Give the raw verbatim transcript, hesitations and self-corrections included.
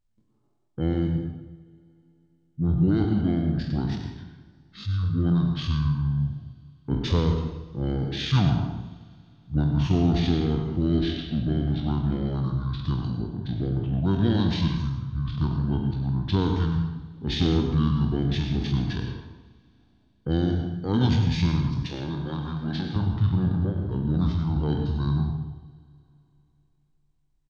Um, with one of those was she wanted to attack uh, Shuri when the Star Side crossed the Lawless red line and used chemical weapons. The Lawless red line said he used chemical weapons when attacking. Assad did, and Lawless says let's go attack. Um, I listened to Sanity at the time, and my thing was, okay, we'll keep it on the ball. I want to hear how the commander